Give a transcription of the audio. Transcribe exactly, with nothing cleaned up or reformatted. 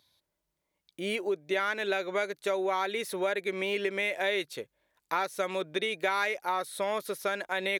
ई उद्यान लगभग चौआलिस वर्ग मीलमे अछि आ समुद्री गाय आ सोँस सन अनेको प्रजातिक पक्षी आ जानवर सभक लेल घरक रूपमे काज करैत अछि।